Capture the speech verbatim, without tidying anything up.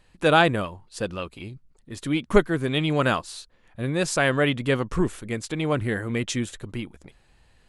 "That I know," said Loki, "is to eat quicker than anyone else, and in this I am ready to give a proof against anyone here who may choose to compete with me."